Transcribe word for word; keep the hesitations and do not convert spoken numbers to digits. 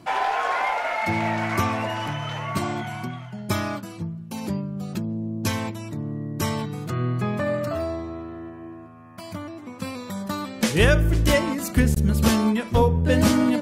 Every day is Christmas when you open